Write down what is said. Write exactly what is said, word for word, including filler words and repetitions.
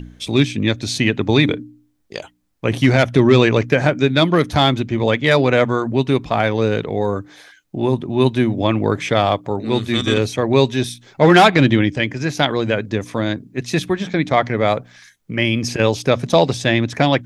solution. You have to see it to believe it. Yeah. Like you have to really like to have the number of times that people are like, yeah, whatever, we'll do a pilot, or we'll, we'll do one workshop, or we'll mm-hmm. do this, or we'll just, or we're not going to do anything because it's not really that different. It's just, we're just going to be talking about main sales stuff. It's all the same. It's kind of like